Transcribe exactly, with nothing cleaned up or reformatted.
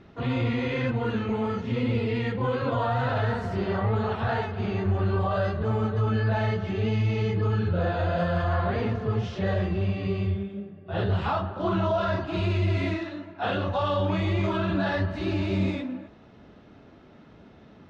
الرقيب المجيب الواسع الحكيم الودود المجيد الباعث الشهيد الحق الوكيل القوي المتين